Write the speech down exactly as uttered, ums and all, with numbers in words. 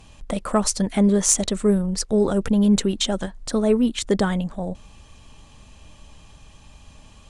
They crossed an endless set of rooms, all opening into each other, till they reached the dining hall.